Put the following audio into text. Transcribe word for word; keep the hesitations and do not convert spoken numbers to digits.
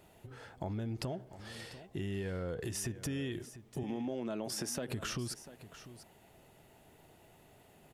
en même temps. Et, euh, et c'était, au moment où on a lancé ça, quelque chose